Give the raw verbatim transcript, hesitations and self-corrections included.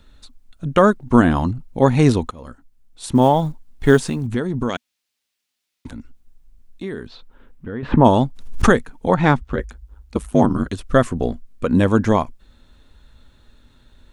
A dark brown or hazel color. Small, piercing, very bright. Ears. Very small, prick or half prick. The former is preferable, but never drop.